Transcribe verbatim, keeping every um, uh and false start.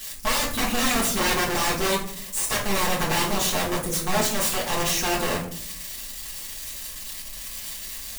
Mark Buchanan's yellow loudly, stepping out of the wagon shed with his rose whisker at his shoulder.